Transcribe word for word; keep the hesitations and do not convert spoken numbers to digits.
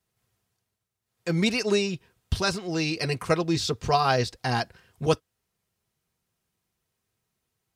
immediately, pleasantly, and incredibly surprised at what